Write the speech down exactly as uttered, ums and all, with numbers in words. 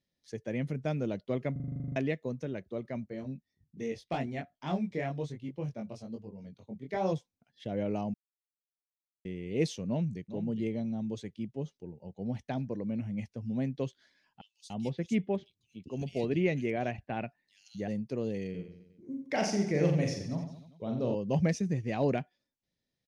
se estaría enfrentando el actual campeón de Italia contra el actual campeón de España, aunque ambos equipos están pasando por momentos complicados. Ya había hablado de eso, ¿no? De cómo llegan ambos equipos, por, o cómo están por lo menos en estos momentos ambos equipos, y cómo podrían llegar a estar ya dentro de casi que dos meses, ¿no? Cuando dos meses desde ahora,